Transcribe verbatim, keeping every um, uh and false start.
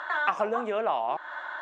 อ่ะเขาเรื่องเยอะหรอ